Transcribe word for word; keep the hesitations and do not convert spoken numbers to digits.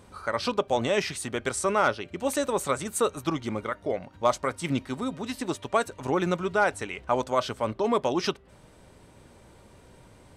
хорошо дополняющих себя персонажей, и после этого сразиться с другим игроком. Ваш противник и вы будете выступать в роли наблюдателей, а вот ваши фантомы получат